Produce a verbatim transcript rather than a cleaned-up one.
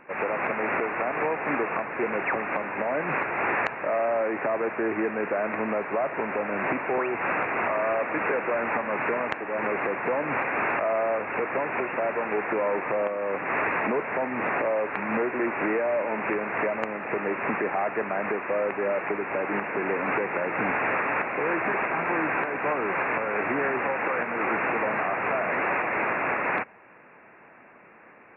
Anrufen, du kommst hier mit fünf und neun. Äh, ich arbeite hier mit hundert Watt und einem Dipol. Äh, bitte ein paar Informationen zu deiner Station. Äh, Stationsbeschreibung, ob du auch äh, Notstrom äh, möglich wäre und die Entfernungen zur nächsten B H, Gemeinde, Feuerwehr, Polizeidienststelle und dergleichen. So is it Hamburg Golf. Uh, here is also Emirates Salon.